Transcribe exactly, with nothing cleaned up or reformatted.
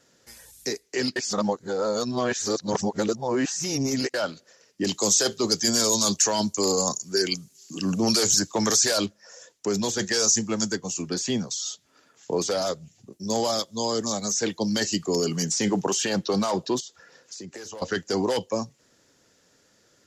Él es no es norfocal, es ilegal. Y el concepto que tiene Donald Trump uh, del, de un déficit comercial, pues no se queda simplemente con sus vecinos. O sea, no va, no va a haber un arancel con México del veinticinco por ciento en autos, sin que eso afecte a Europa.